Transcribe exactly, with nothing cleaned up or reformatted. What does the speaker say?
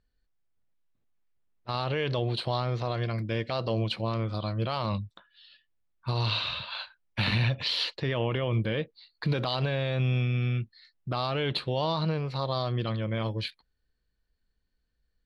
나를 너무 좋아하는 사람이랑 내가 너무 좋아하는 사람이랑, 아, 되게 어려운데. 근데 나는 나를 좋아하는 사람이랑 연애하고 싶어.